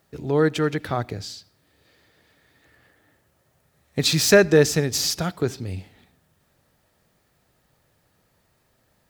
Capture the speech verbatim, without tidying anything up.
Laura Georgakakis. And she said this, and it stuck with me.